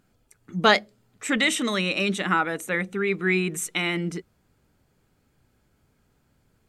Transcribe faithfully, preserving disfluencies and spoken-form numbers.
But traditionally, ancient hobbits, there are three breeds, and